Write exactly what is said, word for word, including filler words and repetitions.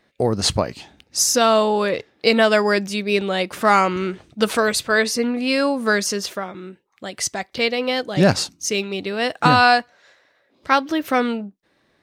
or the spike. So, in other words, you mean like from the first person view versus from like spectating it, like yes. seeing me do it? Yeah. Uh, probably from